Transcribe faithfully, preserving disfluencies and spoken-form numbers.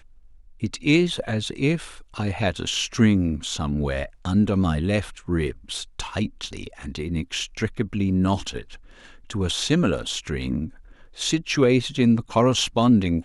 It is as if I had a string somewhere under my left ribs tightly and inextricably knotted to a similar string situated in the corresponding